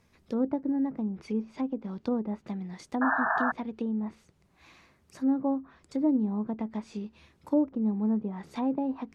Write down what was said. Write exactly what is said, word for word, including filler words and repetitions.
銅鐸の中に吊り下げて音を出すための下も発見されています。その後、徐々に大型化し、高貴なものでは最大ひゃく